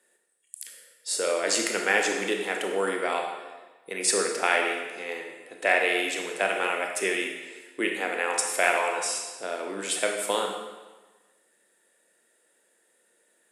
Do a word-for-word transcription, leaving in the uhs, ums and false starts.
So as you can imagine, we didn't have to worry about any sort of dieting, and at that age and with that amount of activity, we didn't have an ounce of fat on us. Uh, we were just having fun.